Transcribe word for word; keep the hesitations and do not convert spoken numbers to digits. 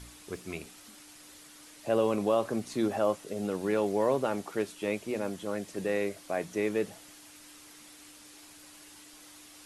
with me. Hello and welcome to Health in the Real World. I'm Chris Janke and I'm joined today by David